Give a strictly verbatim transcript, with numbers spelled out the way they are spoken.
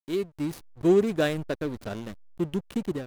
एक दीस गौरी गायेन ताका विचारलें, तूं दुख्खी कित्याक?